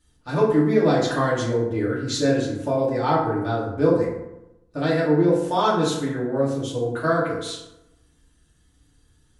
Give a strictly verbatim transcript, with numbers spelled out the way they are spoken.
"I hope you realize, Carnesy, old dear," he said as he followed the operative out of the building, "that I have a real fondness for your worthless old carcass."